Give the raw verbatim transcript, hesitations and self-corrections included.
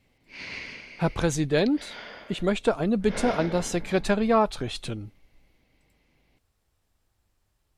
Herr Präsident, ich möchte eine Bitte an das Sekretariat richten.